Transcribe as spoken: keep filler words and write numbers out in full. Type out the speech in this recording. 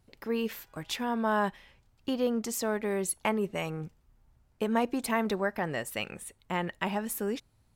grief or trauma, eating disorders, anything, it might be time to work on those things. And I have a solution.